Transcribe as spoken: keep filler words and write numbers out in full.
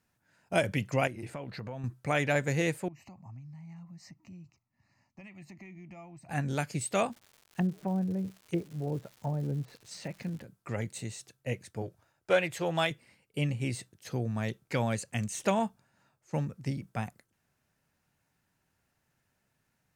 Oh, it'd be great if Ultra Bomb played over here, full stop. I mean, they owe us a gig. Then it was the Goo Goo Dolls and Lucky Star. And finally, it was Ireland's second greatest export, Bernie Tormé in his Tormé Guys and Star from the back